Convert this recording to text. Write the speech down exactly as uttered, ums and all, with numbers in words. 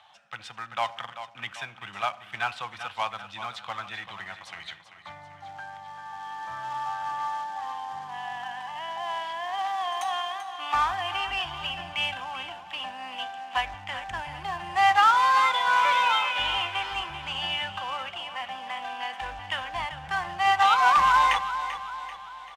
Principal doctor Nixon Kuruvila, finance officer father Jinoj Kollanchery തുടങ്ങിയവർ പ്രസംഗിച്ചു.